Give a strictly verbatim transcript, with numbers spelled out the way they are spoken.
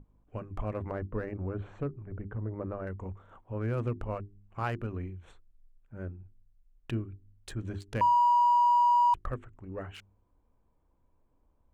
One part of my brain was certainly becoming maniacal, while the other part, I believes, and do to this day, is perfectly rational.